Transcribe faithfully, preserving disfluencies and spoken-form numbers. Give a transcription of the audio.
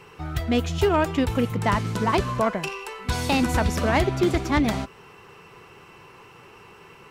Make sure to click that like button and subscribe to the channel.